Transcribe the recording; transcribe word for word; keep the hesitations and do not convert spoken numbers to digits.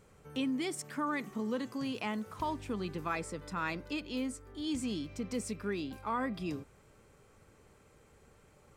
In this current politically and culturally divisive time, it is easy to disagree, argue,